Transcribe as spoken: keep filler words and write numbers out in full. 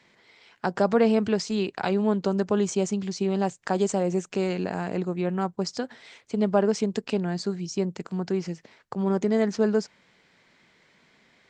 Acá, por ejemplo, sí, hay un montón de policías, inclusive en las calles a veces que la- el gobierno ha puesto. Sin embargo, siento que no es suficiente, como tú dices, como no tienen el sueldo